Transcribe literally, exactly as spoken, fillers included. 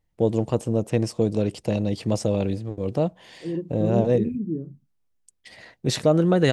Bodrum katında tenis koydular, iki tane iki masa var bizim orada. Ee, Öğretmenler iyi hani gidiyor. ışıklandırmayı da